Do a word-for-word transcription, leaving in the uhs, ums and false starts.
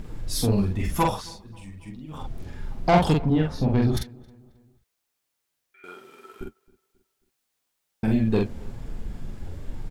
sont des forces du, du livre, entretenir son réseau social.